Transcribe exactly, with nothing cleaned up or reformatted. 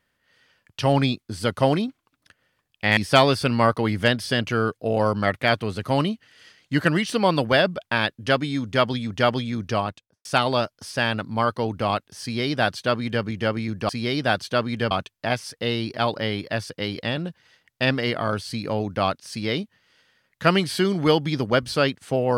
Tony Zacconi, and Sala San Marco Event Center or Mercato Zacconi. You can reach them on the web at w w w dot sala san marco dot c a. That's w w w dot c a. That's w w w dot sala san marco dot c a. Coming soon will be the website for